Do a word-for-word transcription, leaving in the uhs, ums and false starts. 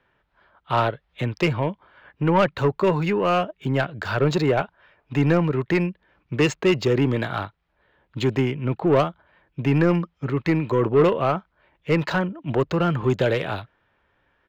ᱟᱨ ᱮᱱᱛᱮ ᱦᱚᱸ ᱱᱚᱣᱟ ᱴᱷᱟᱹᱣᱠᱟᱹ ᱦᱩᱭᱩᱜᱼᱟ ᱤᱧᱟᱹᱜ ᱜᱷᱟᱨᱚᱸᱡᱽ ᱨᱮᱭᱟᱜ ᱫᱤᱱᱟᱹᱢ ᱨᱩᱴᱤᱱ ᱵᱮᱥᱛᱮ ᱡᱟᱹᱨᱤ ᱢᱮᱱᱟᱜᱼᱟ᱾ ᱡᱩᱫᱤ ᱱᱩᱠᱩᱣᱟᱜ ᱫᱤᱱᱟᱹᱢ ᱨᱩᱴᱤᱱ ᱜᱚᱲᱵᱚᱲᱚᱜᱼᱟ, ᱮᱱᱠᱷᱟᱱ ᱵᱚᱛᱚᱨᱟᱱ ᱦᱩᱭ ᱫᱟᱲᱮᱭᱟᱜᱼᱟ᱾